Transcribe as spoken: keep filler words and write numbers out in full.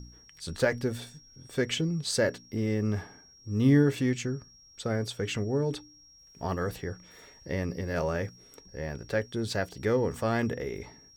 It's detective fiction set in near future science fiction world on Earth here and in L A. And detectives have to go and find a